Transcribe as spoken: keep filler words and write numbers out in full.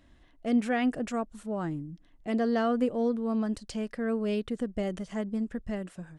and drank a drop of wine, and allowed the old woman to take her away to the bed that had been prepared for her.